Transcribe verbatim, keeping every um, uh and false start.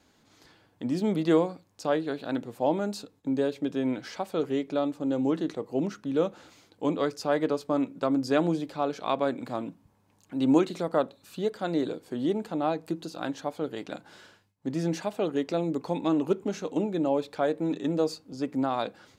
In diesem Video zeige ich euch eine Performance, in der ich mit den Shuffle-Reglern von der Multiclock rumspiele und euch zeige, dass man damit sehr musikalisch arbeiten kann. Die Multiclock hat vier Kanäle. Für jeden Kanal gibt es einen Shuffle-Regler. Mit diesen Shuffle-Reglern bekommt man rhythmische Ungenauigkeiten in das Signal.